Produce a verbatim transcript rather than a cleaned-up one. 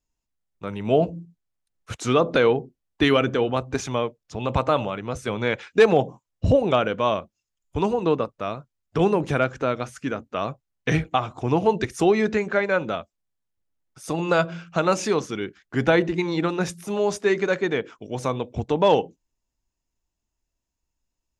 何も普通だったよって言われて終わってしまう。そんなパターンもありますよね。でも本があれば、この本どうだった？どのキャラクターが好きだった？え、あ、この本ってそういう展開なんだ。そんな話をする。具体的にいろんな質問をしていくだけで、お子さんの言葉を